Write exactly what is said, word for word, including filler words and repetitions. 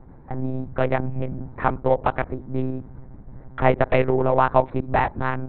อันนี้ก็ยังเห็นทำตัวปกติดีใครจะไปรู้แล้วว่าเขาคิดแบบนั้น